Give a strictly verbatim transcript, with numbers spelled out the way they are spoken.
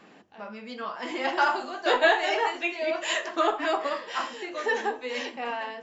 But maybe not. Yeah, I'll go to a buffet still. No, no. I'll still go to buffet.